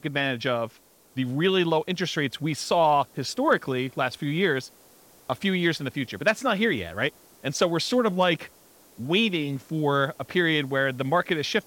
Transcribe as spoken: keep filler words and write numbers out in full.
advantage of the really low interest rates we saw historically last few years, a few years in the future. But that's not here yet, right? And so we're sort of like waiting for a period where the market is shifting.